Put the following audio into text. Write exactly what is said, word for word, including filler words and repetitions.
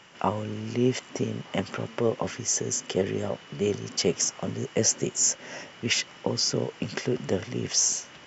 our lift team and proper officers carry out daily checks on the estates which also include the lifts